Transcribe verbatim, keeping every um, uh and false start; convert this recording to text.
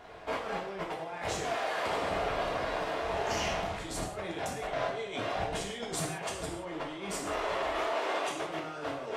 Unbelievable action. She's starting to take a beating. She knew this match wasn't going to be easy. She went on the road.